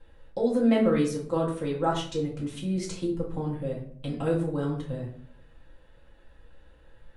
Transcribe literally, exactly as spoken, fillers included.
All the memories of Godfrey rushed in a confused heap upon her and overwhelmed her.